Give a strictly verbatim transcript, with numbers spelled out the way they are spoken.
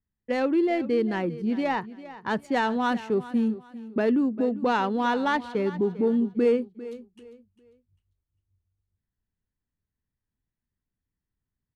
ààrẹ orílẹ̀-èdè nàìjíríà àti àwọn aṣòfin pẹ̀lú gbogbo àwọn aláṣẹ gbogbo ń gbé